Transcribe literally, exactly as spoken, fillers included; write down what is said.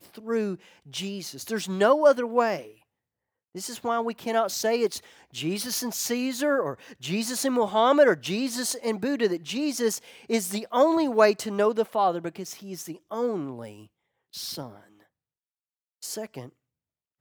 through Jesus. There's no other way. This is why we cannot say it's Jesus and Caesar or Jesus and Muhammad or Jesus and Buddha. That Jesus is the only way to know the Father because He is the only Son. Second,